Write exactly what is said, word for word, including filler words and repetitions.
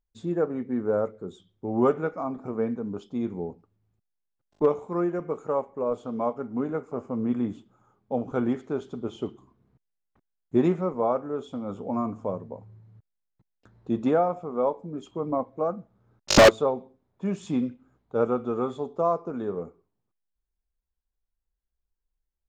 C W P-werkers behoorlik aangewend en bestuur word. Oorgroeide begraafplase maak dit moeilik vir families om geliefdes te besoek. Hierdie verwaarlosing is onaanvaarbaar. Die D A verwelkom die skoonmaakplan, maar sal toesien dat dit resultate lewer.